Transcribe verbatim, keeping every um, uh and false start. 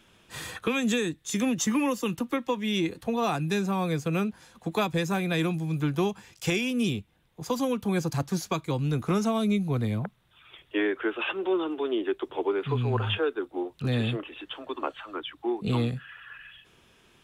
그러면 이제 지금 지금으로서는 특별법이 통과가 안 된 상황에서는 국가 배상이나 이런 부분들도 개인이 소송을 통해서 다툴 수밖에 없는 그런 상황인 거네요. 예, 그래서 한 분 한 분이 이제 또 법원에 소송을 음. 하셔야 되고 또 재심 네. 개시 청구도 마찬가지고 좀 예.